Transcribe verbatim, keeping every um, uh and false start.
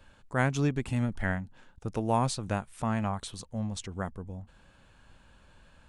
gradually it became apparent that the loss of that fine ox was almost irreparable.